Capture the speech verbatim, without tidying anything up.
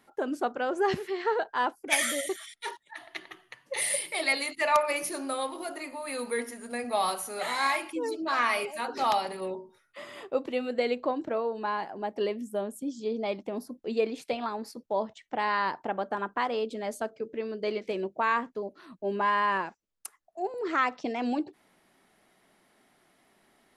faltando só pra usar a, a furadeira. Ele é literalmente o novo Rodrigo Hilbert do negócio. Ai, que demais, adoro. O primo dele comprou uma, uma televisão esses dias, né? Ele tem um, e eles têm lá um suporte pra, pra botar na parede, né? Só que o primo dele tem no quarto uma, um rack, né? Muito